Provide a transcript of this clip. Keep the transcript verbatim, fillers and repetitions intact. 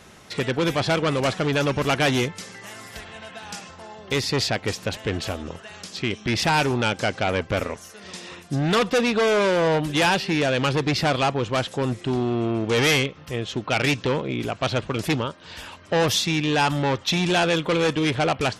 que te puede pasar cuando vas caminando por la calle es esa que estás pensando. Sí, pisar una caca de perro. No te digo ya si además de pisarla pues vas con tu bebé en su carrito y la pasas por encima, o si la mochila del cole de tu hija la, plast-